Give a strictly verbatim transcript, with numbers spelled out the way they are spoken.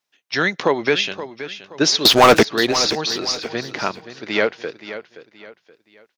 During Prohibition, this was one of the greatest sources of income for the outfit.